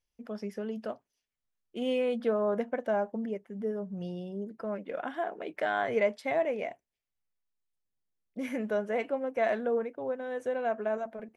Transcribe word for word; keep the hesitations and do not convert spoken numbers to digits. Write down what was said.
tipo así solito. Y yo despertaba con billetes de dos mil, como yo, ajá, oh my God, y era chévere ya. Entonces, como que lo único bueno de eso era la plata, porque